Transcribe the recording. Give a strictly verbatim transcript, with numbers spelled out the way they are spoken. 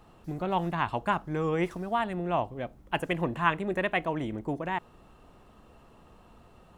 มึงก็ลองด่าเขากลับเลยเขาไม่ว่าอะไรมึงหรอกแบบอาจจะเป็นหนทางที่มึงจะได้ไปเกาหลีเหมือนกูก็ได้